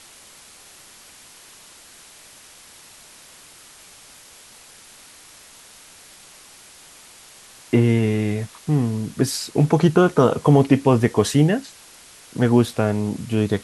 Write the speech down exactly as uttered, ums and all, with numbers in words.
Eh, hmm, es un poquito de todo, como tipos de cocinas. Me gustan, yo diría